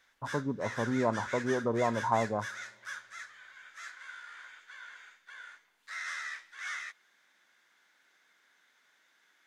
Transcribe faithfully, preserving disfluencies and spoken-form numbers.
محتاج يبقى سريع، محتاج يقدر يعمل حاجة.